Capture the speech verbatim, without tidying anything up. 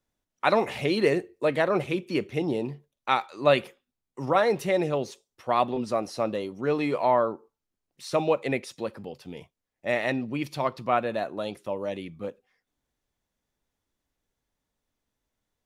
I don't hate it. Like, I don't hate the opinion. Uh, like, Ryan Tannehill's problems on Sunday really are somewhat inexplicable to me. And, and we've talked about it at length already, but